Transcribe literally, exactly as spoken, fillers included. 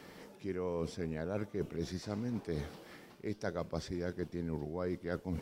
quiero señalar que precisamente esta capacidad que tiene Uruguay, que ha